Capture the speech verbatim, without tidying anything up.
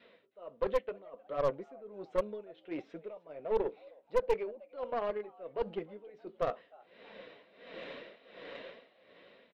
Budget ಅನ್ನ ಪ್ರಾರಂಭಿಸಿದರು ಸನ್ಮಾನ್ಯ ಶ್ರೀ ಸಿದ್ದರಾಮಯ್ಯನವರು. ಜೊತೆಗೆ ಉತ್ತಮ ಆಡಳಿತ ಬಗ್ಗೆ ವಿವರಿಸುತ್ತಾ